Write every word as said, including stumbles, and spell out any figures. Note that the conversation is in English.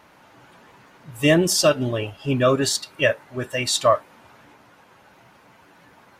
Then suddenly he noticed it with a start.